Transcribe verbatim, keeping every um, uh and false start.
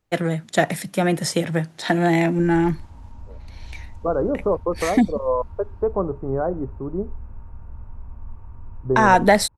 Serve, cioè effettivamente serve, cioè non è un... Guarda, io so, tra l'altro, te te quando finirai gli studi? Bene. Ah, adesso